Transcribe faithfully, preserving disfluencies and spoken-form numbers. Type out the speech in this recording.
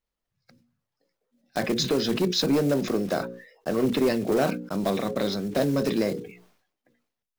Aquests dos equips s'havien d'enfrontar en un triangular amb el representant madrileny.